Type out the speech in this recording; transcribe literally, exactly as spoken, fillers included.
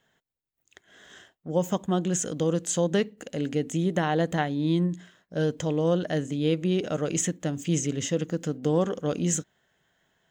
وافق مجلس إدارة صادق الجديد على تعيين طلال الذيابي الرئيس التنفيذي لشركة الدار رئيس